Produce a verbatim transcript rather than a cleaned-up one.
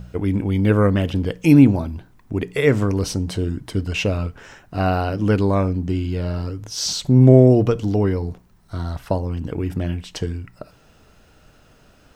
We we never imagined that anyone would ever listen to, to the show, uh, let alone the uh, small but loyal uh, following that we've managed to uh,